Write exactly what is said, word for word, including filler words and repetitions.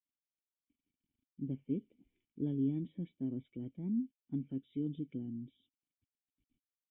De fet, l'aliança estava esclatant en faccions i clans.